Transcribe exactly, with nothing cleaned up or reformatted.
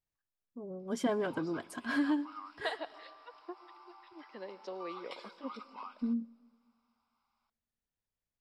嗯，我现在没有珍珠奶茶。可能你周围有。嗯。